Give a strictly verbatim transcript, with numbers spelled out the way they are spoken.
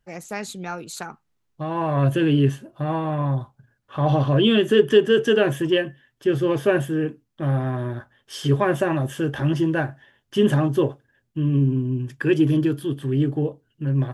概三十秒以上。哦，这个意思哦，好好好，因为这这这这段时间就说算是啊、呃喜欢上了吃溏心蛋，经常做，嗯，隔几天就煮煮一锅，那马